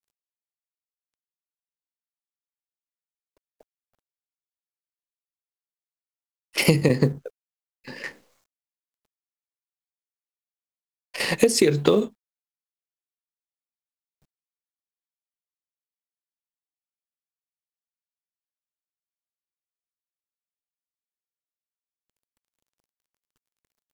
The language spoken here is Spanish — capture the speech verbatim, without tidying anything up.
Es cierto.